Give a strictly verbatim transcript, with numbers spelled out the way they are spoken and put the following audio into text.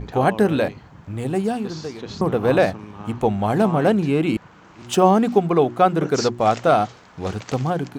குவார்ட்டர்ல நிலையா இருந்த என்னோட விலை இப்போ மழை மழைன்னு ஏறி சாணி கொம்புல உட்கார்ந்து இருக்கிறத பார்த்தா வருத்தமா இருக்கு.